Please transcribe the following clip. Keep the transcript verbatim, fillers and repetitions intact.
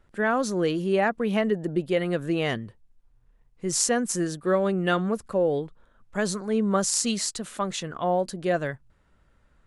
Drowsily, he apprehended the beginning of the end. His senses, growing numb with cold, presently must cease to function altogether.